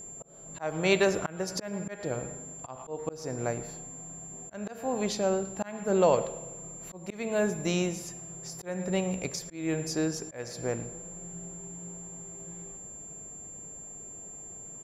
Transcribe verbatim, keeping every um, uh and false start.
have made us understand better our purpose in life. And therefore we shall thank the Lord for giving us these strengthening experiences as well.